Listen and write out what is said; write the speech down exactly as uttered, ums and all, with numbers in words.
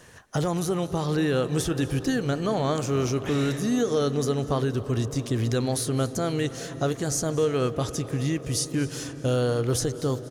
Alors nous allons parler, euh, monsieur le député, maintenant, hein, je, je peux le dire, euh, nous allons parler de politique évidemment ce matin, mais avec un symbole particulier puisque euh, le secteur